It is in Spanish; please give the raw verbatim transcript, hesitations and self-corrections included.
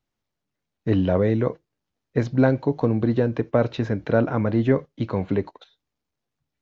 El labelo es blanco con un brillante parche central amarillo y con flecos.